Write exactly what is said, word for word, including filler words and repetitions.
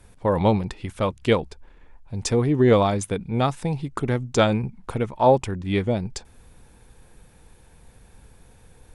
For a moment he felt guilt, until he realized that nothing he could have done could have altered the event.